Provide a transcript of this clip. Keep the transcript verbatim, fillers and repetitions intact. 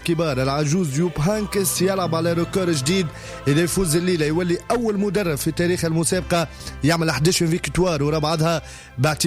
كبار العجوز يوب هانكس يلعب على ريكور جديد. إذا يفوز الليلة يولي أول مدرب في تاريخ المسابقة يعمل أحد عشر فيكتوار ورا بعضها.